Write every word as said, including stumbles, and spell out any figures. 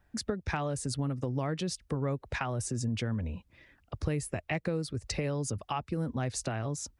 Königsberg Palace is one of the largest Baroque palaces in Germany, a place that echoes with tales of opulent lifestyles,